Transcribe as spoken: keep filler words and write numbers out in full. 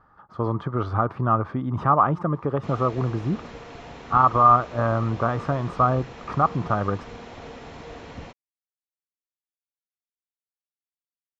Das war so ein typisches Halbfinale für ihn. Ich habe eigentlich damit gerechnet, dass er Rune besiegt. Aber ähm, da ist er in zwei knappen Tiebreaks